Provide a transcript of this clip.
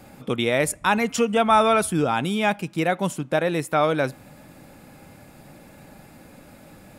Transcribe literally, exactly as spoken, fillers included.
Las autoridades han hecho un llamado a la ciudadanía que quiera consultar el estado de las